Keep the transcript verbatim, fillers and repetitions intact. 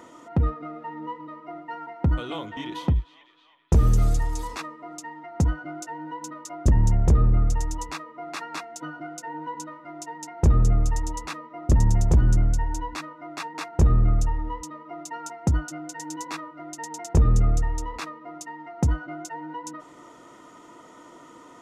Along, beat it.